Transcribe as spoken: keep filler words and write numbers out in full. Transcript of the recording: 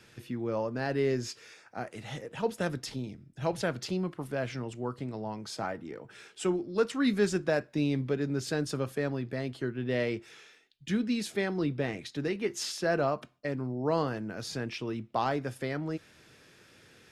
if you will, and that is uh, it, it helps to have a team. It helps to have a team of professionals working alongside you. So let's revisit that theme, but in the sense of a family bank here today. Do these family banks, do they get set up and run essentially by the family?